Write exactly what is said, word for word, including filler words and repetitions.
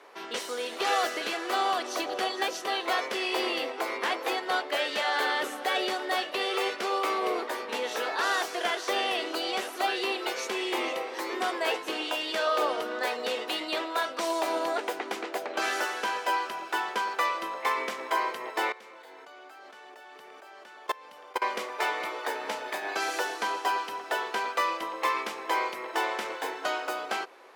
И плывет веночек вдоль ночной воды. Одиноко я стою на берегу, вижу отражение своей мечты, но найти ее на небе не могу.